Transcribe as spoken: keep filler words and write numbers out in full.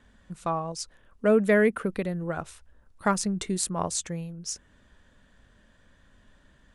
Falls, road very crooked and rough, crossing two small streams.